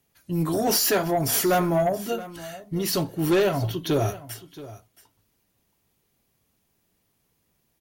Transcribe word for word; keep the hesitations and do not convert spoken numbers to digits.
Une grosse servante flamande mit son couvert en toute hâte.